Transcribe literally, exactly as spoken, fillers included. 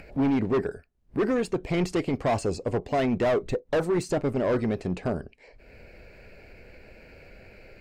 We need rigor. Rigor is the painstaking process of applying doubt to every step of an argument in turn.